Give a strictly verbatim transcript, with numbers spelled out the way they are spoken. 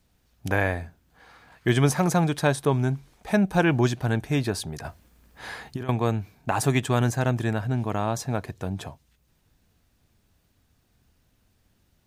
네, 요즘은 상상조차 할 수도 없는 펜팔을 모집하는 페이지였습니다. 이런 건 나서기 좋아하는 사람들이나 하는 거라 생각했던 저.